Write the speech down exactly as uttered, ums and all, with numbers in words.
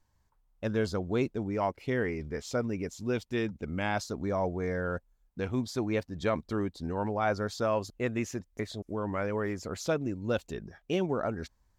And there's a weight that we all carry that suddenly gets lifted, the mask that we all wear, the hoops that we have to jump through to normalize ourselves in these situations where minorities are suddenly lifted and we're understood.